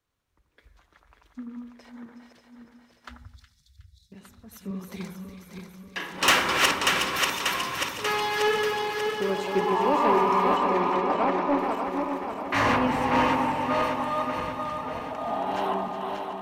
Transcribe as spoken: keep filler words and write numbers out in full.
Сейчас посмотрим. Девочки, бежать, они